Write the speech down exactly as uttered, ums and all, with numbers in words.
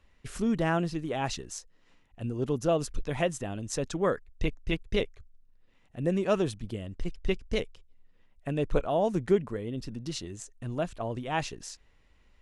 He flew down into the ashes, and the little doves put their heads down and set to work, pick, pick, pick. And then the others began, pick, pick, pick. And they put all the good grain into the dishes and left all the ashes.